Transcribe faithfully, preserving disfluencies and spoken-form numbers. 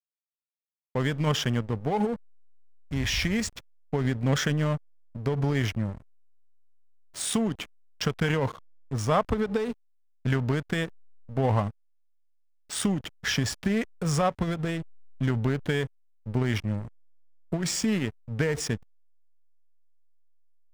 по відношенню до Богу і шість по відношенню до ближнього. Суть чотирьох заповідей – любити Бога. Суть шести заповідей – любити ближнього. Усі десять